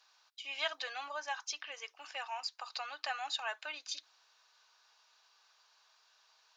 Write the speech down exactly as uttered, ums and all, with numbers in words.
Suivirent de nombreux articles et conférences portant notamment sur la politique